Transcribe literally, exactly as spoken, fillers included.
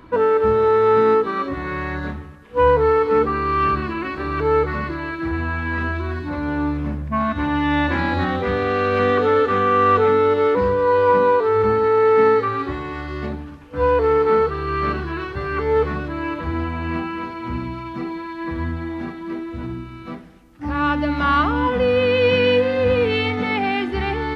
Kad mali ne zre